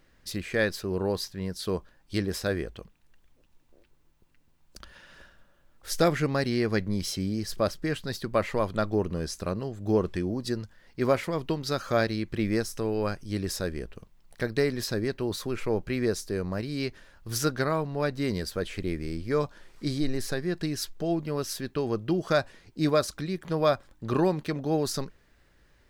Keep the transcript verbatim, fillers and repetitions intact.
посещает свою родственницу Елисавету. Встав же Мария во дни сии, с поспешностью пошла в Нагорную страну, в город Иудин, и вошла в дом Захарии, приветствовала Елисавету. Когда Елисавета услышала приветствие Марии, взыграл младенец в чреве ее, и Елисавета исполнилась Святого Духа и воскликнула громким голосом